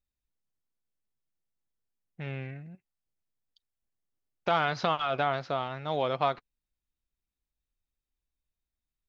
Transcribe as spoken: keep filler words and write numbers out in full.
嗯，当然算了，当然算了。那我的话，